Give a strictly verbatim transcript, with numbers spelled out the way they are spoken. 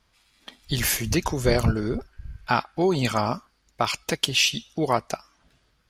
Il fut découvert le à Ōhira par Takeshi Urata.